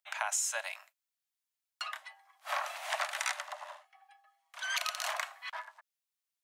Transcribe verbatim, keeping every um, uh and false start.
Past setting.